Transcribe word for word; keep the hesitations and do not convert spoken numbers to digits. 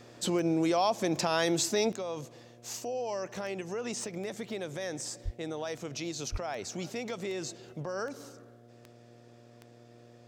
when we oftentimes think of four kind of really significant events in the life of Jesus Christ. We think of his birth,